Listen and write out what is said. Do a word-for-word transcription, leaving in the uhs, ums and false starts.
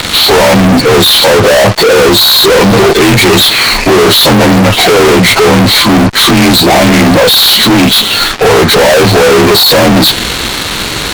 from as far back as uh, Middle Ages, where someone in a carriage going through trees lining a street or a driveway, the sun is